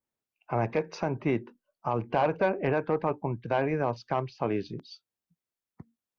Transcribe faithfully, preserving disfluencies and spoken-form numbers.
En aquest sentit, el Tàrtar era tot el contrari dels Camps Elisis.